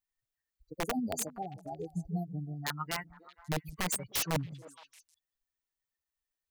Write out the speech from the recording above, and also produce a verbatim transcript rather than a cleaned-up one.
Csak az embersze találta előtt, mint meggondolná magát, még tesz egy sót.